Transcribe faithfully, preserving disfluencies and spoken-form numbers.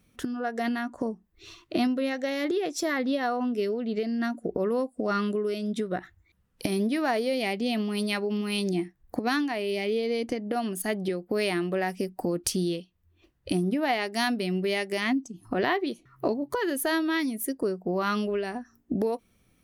tunulaganako. Embuyaga yali ekyali awo ng'ewulira ennaku olw'okuwangulwa enjuba. Enjuba yo yali emwenya bumwenya kubanga ye yali ereetedde omusajja okweyambulako ekkooti ye. Enjuba yagamba embuyaga nti, olabye okukozesa amaanyi si kwe kuwangula.